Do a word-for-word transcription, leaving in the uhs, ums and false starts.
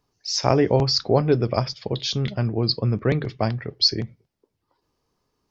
Sally Orr squandered the vast fortune and was on the brink of bankruptcy.